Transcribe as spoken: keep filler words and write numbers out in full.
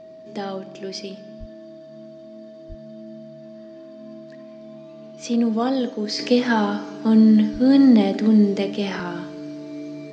taotlusi. Sinu valguskeha on õnnetunde keha.